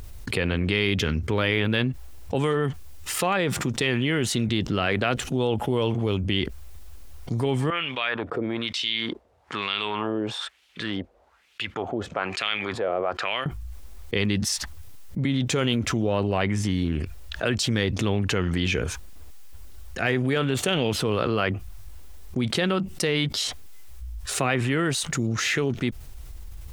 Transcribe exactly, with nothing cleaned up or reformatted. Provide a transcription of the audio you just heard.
can engage and play. And then over five to ten years, indeed, like that world world will be governed by the community, the landowners, the people who spend time with their avatar. And it's really turning toward like the ultimate long-term vision. I we understand also like we cannot take five years to show people